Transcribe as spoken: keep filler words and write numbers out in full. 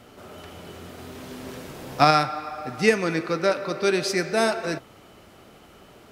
А демоны, которые всегда